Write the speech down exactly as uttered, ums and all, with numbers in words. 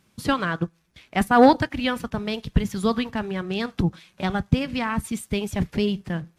funcionado. Essa outra criança também que precisou do encaminhamento, ela teve a assistência feita